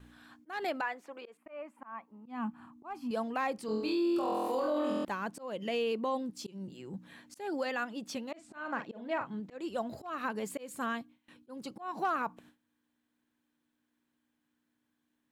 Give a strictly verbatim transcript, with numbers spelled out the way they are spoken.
咱的万斯利的洗衫衣啊，我是用来自美国佛罗里达州的雷蒙精油。所以有的人伊穿的衫若用了毋对，你用化学的洗衫，用一罐化学